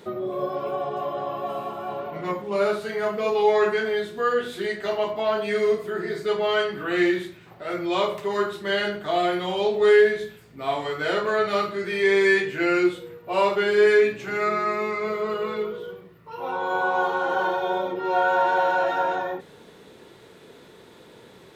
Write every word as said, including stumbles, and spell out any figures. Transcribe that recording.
The blessing of the Lord and his mercy come upon you through his divine grace and love towards mankind always, now and ever, and unto the ages of ages. Amen.